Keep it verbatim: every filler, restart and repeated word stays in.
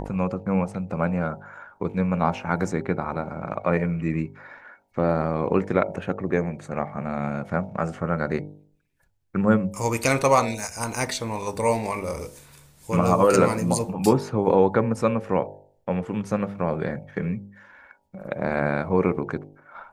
النقطة اتنين مثلا تمانية واتنين من عشرة حاجة زي كده على اي ام دي بي. فقلت لا ده شكله جامد بصراحة، انا فاهم عايز اتفرج عليه. المهم، هو بيتكلم طبعا عن اكشن ولا دراما ولا ما ولا هقول بيتكلم عن لك، ايه م- بالظبط؟ بص هو هو كان متصنف رعب، هو المفروض متصنف رعب يعني فاهمني، آه هورر وكده.